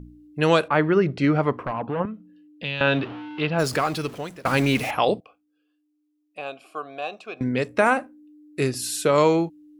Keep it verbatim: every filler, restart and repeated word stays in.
you know what, I really do have a problem, and it has gotten to the point that I need help. And for men to admit that is so